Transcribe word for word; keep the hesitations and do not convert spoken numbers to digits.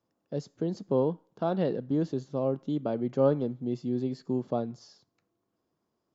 as principal Tan had abused his authority by withdrawing and misusing school funds